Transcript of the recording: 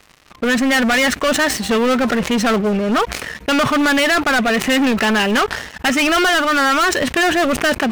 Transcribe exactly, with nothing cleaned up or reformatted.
Os voy a enseñar varias cosas y seguro que apreciéis alguno, ¿no? La mejor manera para aparecer en el canal, ¿no? Así que no me alargo nada más, espero que os haya gustado esta